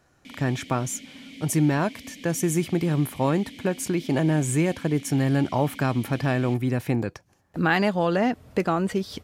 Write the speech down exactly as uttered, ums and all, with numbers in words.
Kein Spaß. Und sie merkt, dass sie sich mit ihrem Freund plötzlich in einer sehr traditionellen Aufgabenverteilung wiederfindet. Meine Rolle begann sich